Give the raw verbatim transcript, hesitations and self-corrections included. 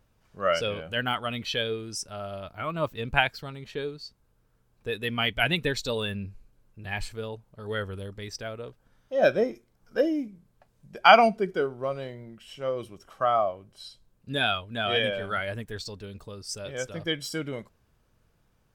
Right. So yeah. they're not running shows. Uh, I don't know if Impact's running shows. They they might. I think they're still in Nashville or wherever they're based out of. Yeah, they they. I don't think they're running shows with crowds. No, no, yeah. I think you're right. I think they're still doing closed set yeah, stuff. I think they're still doing.